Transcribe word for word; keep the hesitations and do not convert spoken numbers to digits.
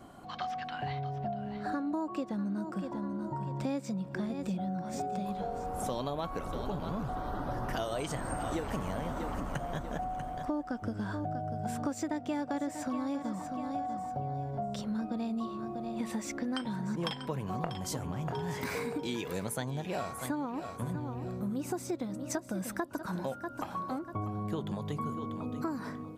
片付けたい。繁忙期でもなく定時に帰っているのは知っている。その枕どこの？可愛いじゃん。よく似合うよ。口角が少しだけ上がるその笑顔、気まぐれに優しくなるあなた。やっぱり何の飯はうまいな。いいお嫁さんになるよ。そう、うん、お味噌汁ちょっと薄かったかも。今日泊まっていくよ。うん。